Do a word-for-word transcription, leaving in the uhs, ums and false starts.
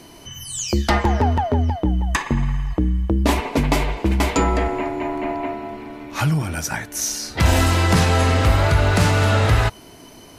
Hallo allerseits.